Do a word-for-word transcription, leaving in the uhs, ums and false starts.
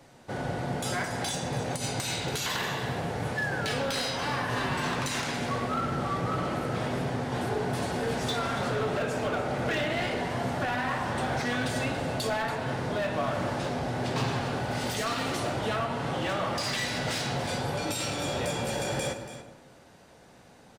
Let's put a big, fat, juicy, black lip on it. Yum, yum, yum.